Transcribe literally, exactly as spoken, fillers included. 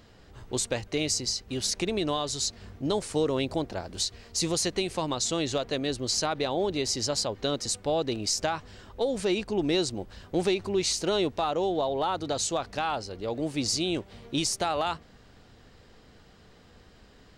Os pertences e os criminosos não foram encontrados. Se você tem informações ou até mesmo sabe aonde esses assaltantes podem estar, ou o veículo mesmo, um veículo estranho parou ao lado da sua casa, de algum vizinho, e está lá,